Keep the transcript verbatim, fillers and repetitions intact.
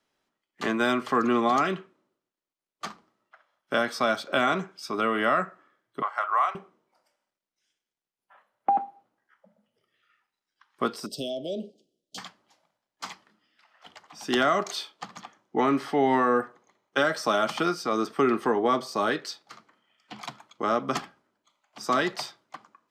And then for a new line, backslash N. So there we are. Go ahead, run. Puts the tab in. Cout. One for backslashes. I'll just put it in for a website. Web site.